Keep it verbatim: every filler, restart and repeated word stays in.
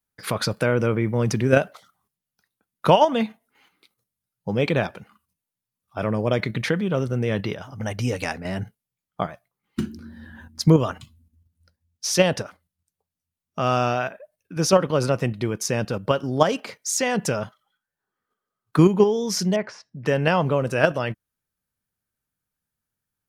fucks up there that would be willing to do that, call me. We'll make it happen. I don't know what I could contribute other than the idea. I'm an idea guy, man. All right. Let's move on. Santa. Uh, this article has nothing to do with Santa, but like Santa, Google's next, then now I'm going into headline.